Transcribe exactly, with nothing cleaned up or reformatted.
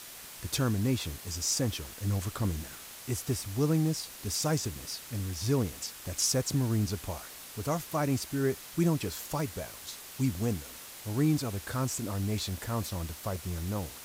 Determination is essential in overcoming them. It's this willingness, decisiveness, and resilience that sets Marines apart. With our fighting spirit, we don't just fight battles, we win them. Marines are the constant our nation counts on to fight the unknown.